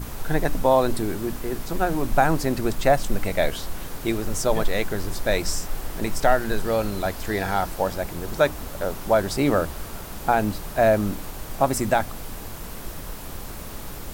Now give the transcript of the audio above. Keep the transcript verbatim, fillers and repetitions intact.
kind of get the ball into it. Would, it sometimes it would bounce into his chest from the kick out. He was in so yeah. much acres of space, and he'd started his run like three and a half, four seconds. It was like a wide receiver, and um, obviously that